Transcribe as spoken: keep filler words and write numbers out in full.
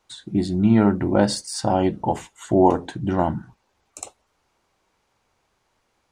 is near the west side of Fort Drum.